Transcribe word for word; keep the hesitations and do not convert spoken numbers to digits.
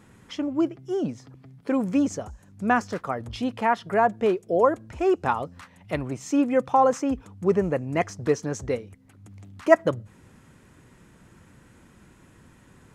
with ease through Visa, MasterCard, GCash, GrabPay, or PayPal and receive your policy within the next business day. Get the